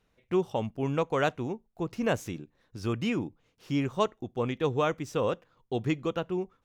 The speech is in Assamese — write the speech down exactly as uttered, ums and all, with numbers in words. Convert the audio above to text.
এইটো সম্পূৰ্ণ কৰাটো কঠিন আছিল যদিও শীৰ্ষত উপনীত হোৱাৰ পিছত অভিজ্ঞতাটো